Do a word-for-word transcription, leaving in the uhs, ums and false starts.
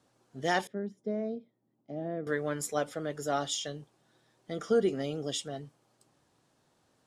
That first day, everyone slept from exhaustion, including the Englishmen.